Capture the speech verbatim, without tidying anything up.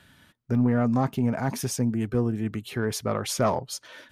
then we are unlocking and accessing the ability to be curious about ourselves.